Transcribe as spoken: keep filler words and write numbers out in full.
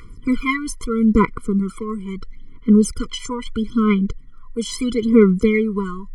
Her hair was thrown back from her forehead, and was cut short behind, which suited her very well.